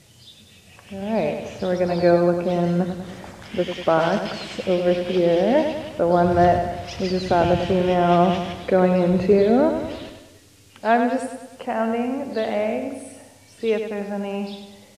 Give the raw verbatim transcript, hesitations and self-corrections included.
Alright, so we're going to go look in this box over here, the one that we just saw the female going into. I'm just counting the eggs, see if there's any